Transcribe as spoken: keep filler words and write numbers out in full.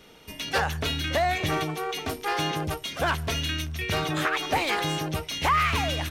Uh, hey. Ha. Hot pants.